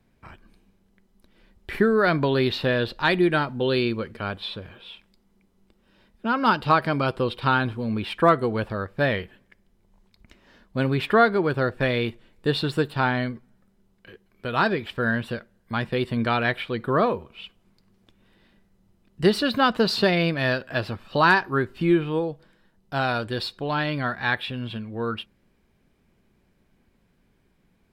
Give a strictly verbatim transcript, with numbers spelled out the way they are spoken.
Pure unbelief says, I do not believe what God says. And I'm not talking about those times when we struggle with our faith. When we struggle with our faith, this is the time that I've experienced that my faith in God actually grows. This is not the same as, as a flat refusal of displaying our actions and words.